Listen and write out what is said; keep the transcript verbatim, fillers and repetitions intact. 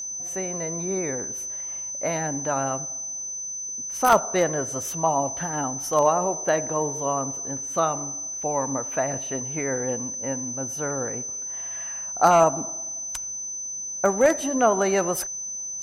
seen in years. And uh, South Bend is a small town, so I hope that goes on in some form or fashion here in, in Missouri. Um, originally, it was